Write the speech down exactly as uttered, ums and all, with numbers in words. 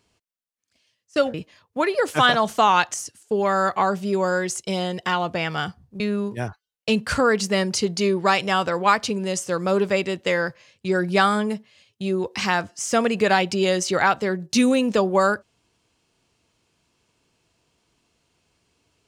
So what are your final thoughts for our viewers in Alabama? You yeah. encourage them to do right now. They're watching this. They're motivated. They're, you're young. You have so many good ideas. You're out there doing the work.